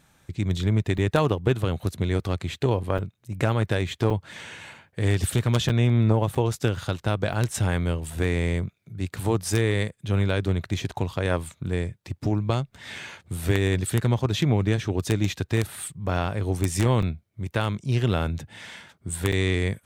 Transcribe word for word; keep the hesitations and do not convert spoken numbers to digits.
אימג' לימיטד, היא הייתה עוד הרבה דברים חוץ מלהיות רק אשתו, אבל היא גם הייתה אשתו. לפני כמה שנים נורה פורסטר חלתה באלצהיימר, ובעקבות זה ג'וני ליידון הקדיש את כל חייו לטיפול בה, ולפני כמה חודשים הוא הודיע שהוא רוצה להשתתף באירוויזיון מטעם אירלנד, ו...